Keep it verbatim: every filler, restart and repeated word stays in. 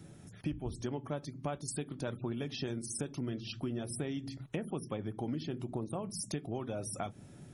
People's Democratic Party Secretary for Elections, Settlement Chikwenya, said efforts by the Commission to consult stakeholders are